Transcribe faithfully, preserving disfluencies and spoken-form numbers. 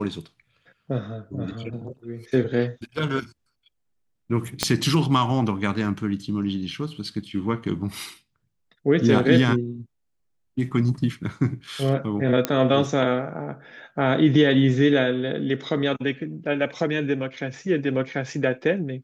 les autres. Uh -huh, uh -huh, oui, c'est vrai. Déjà, le... Donc, c'est toujours marrant de regarder un peu l'étymologie des choses parce que tu vois que, bon, oui, c'est vrai. Il y a un biais cognitif. Là. Ouais, bon. Et on a tendance à, à, à idéaliser la, la, les premières, la, la première démocratie, la démocratie d'Athènes, mais